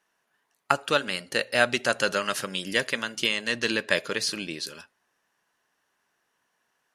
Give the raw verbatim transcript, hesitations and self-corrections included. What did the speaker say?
Attualmente è abitata da una famiglia che mantiene delle pecore sull'isola.